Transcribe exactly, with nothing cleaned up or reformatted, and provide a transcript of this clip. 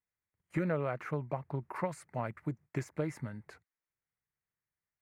Unilateral buccal crossbite with displacement.